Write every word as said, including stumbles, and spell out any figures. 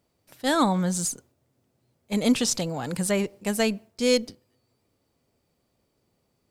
film is an interesting one because I because I did